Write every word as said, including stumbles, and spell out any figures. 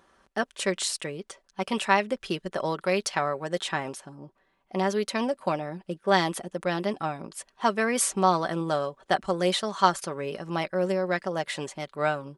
Up Church Street, I contrived to peep at the old grey tower where the chimes hung, and as we turned the corner, a glance at the Brandon Arms, how very small and low that palatial hostelry of my earlier recollections had grown.